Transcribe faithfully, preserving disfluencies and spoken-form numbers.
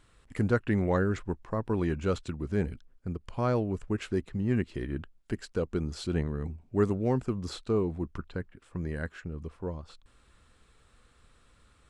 The conducting wires were properly adjusted within it, and the pile with which they communicated fixed up in the sitting room, where the warmth of the stove would protect it from the action of the frost.